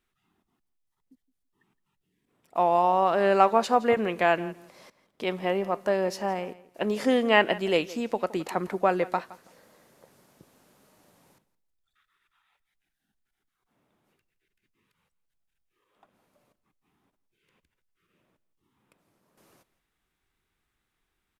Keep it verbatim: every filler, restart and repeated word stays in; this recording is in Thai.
อ๋อเออเราก็ชอบเล่นเหมือนกันเกมแฮร์รี่พอตเตอร์ใช่อันนี้คืองานอดิเรกที่ปกติทำทุกวันเลยปะ